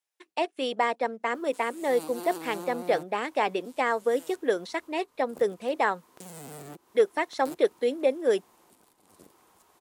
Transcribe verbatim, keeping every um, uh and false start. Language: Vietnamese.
ép vê ba tám tám nơi cung cấp hàng trăm trận đá gà đỉnh cao với chất lượng sắc nét trong từng thế đòn. Được phát sóng trực tuyến đến người